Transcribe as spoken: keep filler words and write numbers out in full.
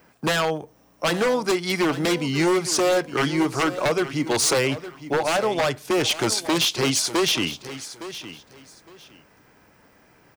Now, I know that either maybe you have said or you have heard other people say, well, I don't like fish because fish tastes fishy.